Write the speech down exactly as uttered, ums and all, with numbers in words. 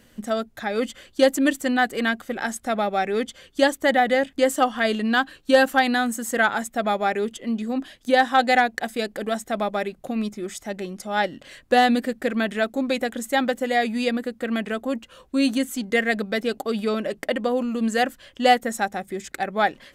ተወካዮች የትምህርትና ጤና ክፍል አስተባባሪዎች ያስተዳደር የሰው ኃይልና የፋይናንስ ስራ አስተባባሪዎች እንዲሁም የሀገር አቀፍ የቅዱ አስተባባሪ ኮሚቴዎች ተገኝተዋል በምክክር መድረኩም ቤተክርስቲያን በተለያዩ የምክክር መድረኮች ውይይት ሲደረግበት የቆየውን እቅድ በሁሉም ዘርፍ ለተሳታፊዎች ቀርቧል